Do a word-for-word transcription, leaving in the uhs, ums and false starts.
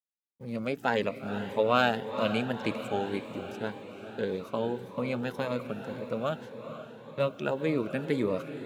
ยังไม่ไปหรอกมึงเพราะว่าตอนนี้มันติดโควิดอยู่ใช่ปะเออเขาเขายังไม่ค่อยให้คนไปแต่ว่าเราเราไปอยู่นั่นไปอยู่อะ